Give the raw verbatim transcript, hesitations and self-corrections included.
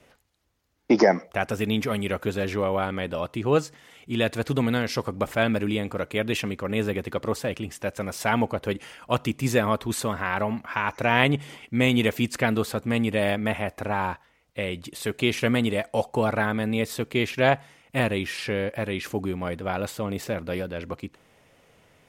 Igen. Tehát azért nincs annyira közel Joao Almeida Atihoz, illetve tudom, hogy nagyon sokakban felmerül ilyenkor a kérdés, amikor nézegetik a Pro Cycling Stats-en a számokat, hogy Ati tizenhat huszonhárom hátrány, mennyire fickándozhat, mennyire mehet rá egy szökésre, mennyire akar rámenni egy szökésre, erre is, erre is fog ő majd válaszolni szerdai adásba.